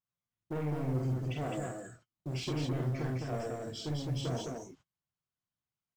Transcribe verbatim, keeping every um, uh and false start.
Going with the guitar, or singing on campfire, singing song.